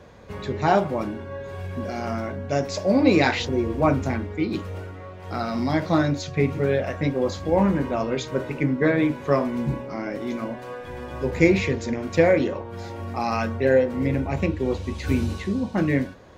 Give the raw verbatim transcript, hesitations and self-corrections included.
to have one uh, that's only actually a one-time fee. Uh, my clients paid for it, I think it was four hundred dollars, but they can vary from, uh, you know, locations in Ontario. Uh, their minimum, I think it was between two hundred